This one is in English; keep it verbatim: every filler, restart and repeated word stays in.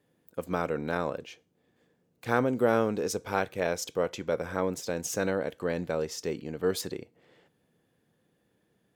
of modern knowledge. Common Ground is a podcast brought to you by the Hauenstein Center at Grand Valley State University.